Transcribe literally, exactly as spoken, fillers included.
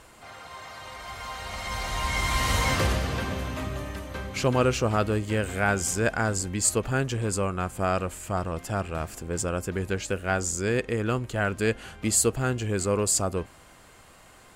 شمار شهدای غزه از بیست و پنج هزار نفر فراتر رفت. وزارت بهداشت غزه اعلام کرده بیست و پنج هزار و صد